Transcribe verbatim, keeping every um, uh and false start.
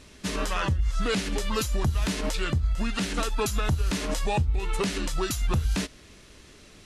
Made from liquid nitrogen. We the type of men that bumble to the waistband.